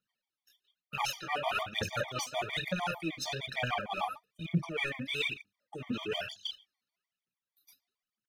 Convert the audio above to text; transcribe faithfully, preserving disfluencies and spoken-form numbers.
Des de Costa Rica fins a Nicaragua, incloent-hi honduras.